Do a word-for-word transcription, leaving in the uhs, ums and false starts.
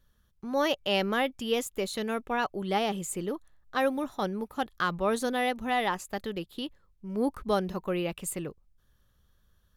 মই M. R. T. S. ষ্টেচনৰ পৰা ওলাই আহিছিলো আৰু মোৰ সন্মুখত আৱৰ্জনাৰে ভৰা ৰাস্তাটো দেখি মুখ বন্ধ কৰি ৰাখিছিলোঁ।